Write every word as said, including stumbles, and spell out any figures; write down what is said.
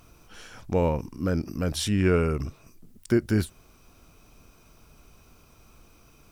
hvor man, man siger, øh, det, det